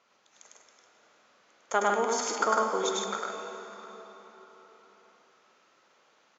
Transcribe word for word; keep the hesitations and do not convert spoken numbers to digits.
тамбовский колхозник